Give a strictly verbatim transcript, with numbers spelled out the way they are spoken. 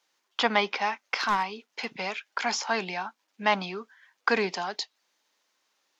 Jamaica, cau, pupur, croeshoelio, menyw, gwrywdod.